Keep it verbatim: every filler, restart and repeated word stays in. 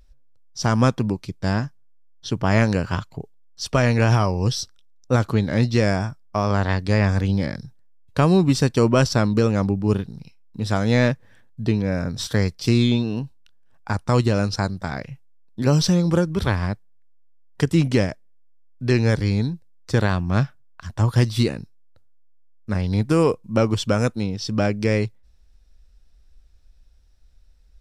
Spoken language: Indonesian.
sama tubuh kita supaya nggak kaku. Supaya nggak haus, lakuin aja olahraga yang ringan. Kamu bisa coba sambil ngabuburit nih. Misalnya dengan stretching atau jalan santai. Nggak usah yang berat-berat. Ketiga, dengerin ceramah atau kajian. Nah ini tuh bagus banget nih sebagai